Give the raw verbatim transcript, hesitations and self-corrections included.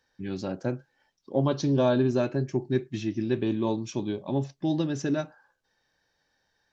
oynuyor zaten. O maçın galibi zaten çok net bir şekilde belli olmuş oluyor. Ama futbolda mesela